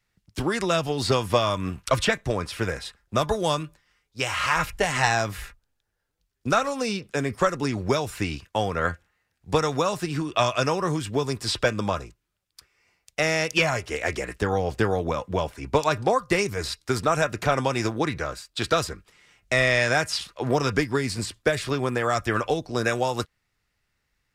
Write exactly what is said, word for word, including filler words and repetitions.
three levels of um, of checkpoints for this. Number one, you have to have not only an incredibly wealthy owner, but a wealthy who uh, an owner who's willing to spend the money. And yeah, I get, I get it. They're all they're all well, wealthy, but like Mark Davis does not have the kind of money that Woody does. Just doesn't. And that's one of the big reasons, especially when they're out there in Oakland. And while the